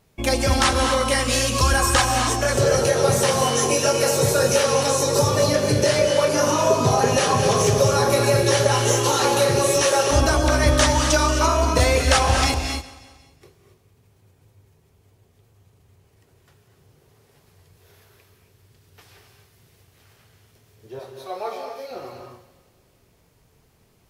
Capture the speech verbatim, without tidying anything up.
Que yo hago porque mi corazón recuerda lo que pasó y lo que sucedió. Cause you call me every day when you're home alone. Y toda que criatura, ay que hermosura, puta por el tuyo all day long. Ya, só mais um pouquinho.